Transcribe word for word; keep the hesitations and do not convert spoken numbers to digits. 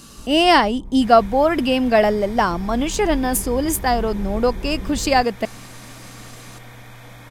AI. ಈಗ board ಗೇಮ್‌ಗಳಲ್ಲೆಲ್ಲ ಮನುಷ್ಯರನ್ನ ಸೋಲಿಸ್ತಾ ಇರೋದ್ ನೋಡೋಕೇ ಖುಷಿ ಆಗತ್ತೆ.